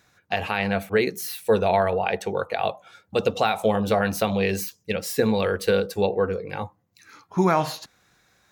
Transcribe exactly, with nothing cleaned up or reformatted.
at high enough rates for the R O I to work out. But the platforms are in some ways, you know, similar to, to what we're doing now. Who else